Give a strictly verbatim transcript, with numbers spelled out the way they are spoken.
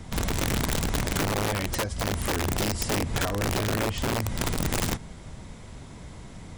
Preliminary testing for D C power generation.